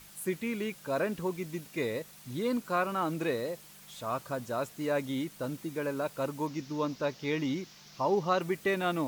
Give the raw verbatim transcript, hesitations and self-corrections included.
ಸಿಟಿಲಿ ಕರೆಂಟ್ ಹೋಗಿದ್ದಿದ್ಕೆ ಏನ್ ಕಾರಣ ಅಂದ್ರೆ ಶಾಖ ಜಾಸ್ತಿಯಾಗಿ ತಂತಿಗಳೆಲ್ಲ ಕರ್ಗೋಗಿದ್ವು ಅಂತ ಕೇಳಿ ಹೌಹಾರ್ಬಿಟ್ಟೆ ನಾನು.